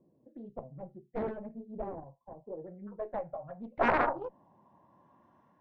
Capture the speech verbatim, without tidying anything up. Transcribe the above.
ปีสองพันสิบเก้านะพี่อีดอกขอสวยวันนี้ไปแต่งสองพันยี่สิบเก้า